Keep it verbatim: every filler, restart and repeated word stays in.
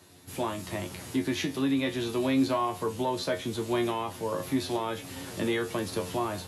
flying tank. You can shoot the leading edges of the wings off or blow sections of wing off or a fuselage and the airplane still flies.